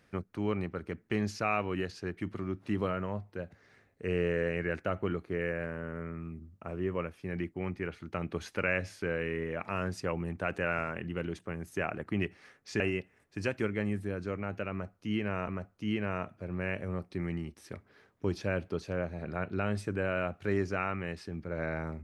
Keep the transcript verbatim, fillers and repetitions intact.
notturni perché pensavo di essere più produttivo la notte e in realtà quello che eh, avevo alla fine dei conti era soltanto stress e ansia aumentate a livello esponenziale. Quindi se, hai- se già ti organizzi la giornata la mattina, mattina per me è un ottimo inizio. Poi certo, c'è la- l'ansia della preesame è sempre